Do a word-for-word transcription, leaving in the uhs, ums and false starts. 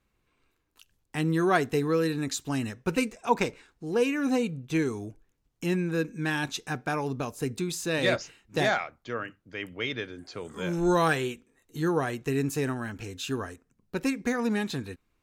And you're right, they really didn't explain it. But they, okay, later they do in the match at Battle of the Belts. They do say yes, that. Yeah, during, they waited until then. Right. You're right. They didn't say it on Rampage. You're right. But they barely mentioned it.